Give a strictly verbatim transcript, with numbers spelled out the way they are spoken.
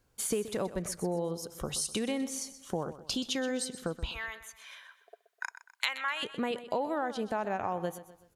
safe to open schools for students, for teachers, for parents. And my, my overarching thought about all this